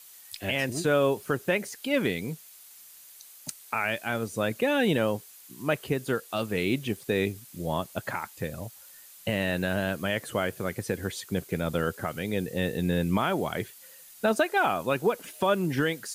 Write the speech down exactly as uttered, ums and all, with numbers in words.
Excellent. And so for Thanksgiving, I, I was like, yeah, you know, my kids are of age if they want a cocktail. And uh, my ex-wife, like I said, her significant other are coming, and, and, and then my wife. And I was like, oh, like what fun drinks